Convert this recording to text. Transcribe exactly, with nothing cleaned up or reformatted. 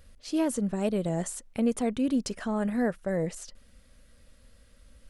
She has invited us, and it's our duty to call on her first.